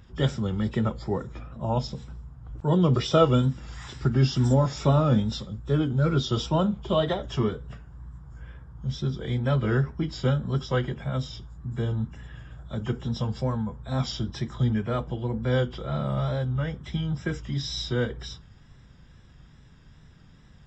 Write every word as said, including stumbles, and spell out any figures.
Definitely making up for it. Awesome. Roll number seven is producing more finds. I didn't notice this one until I got to it. This is another wheat cent. Looks like it has been uh, dipped in some form of acid to clean it up a little bit. Uh, nineteen fifty-six.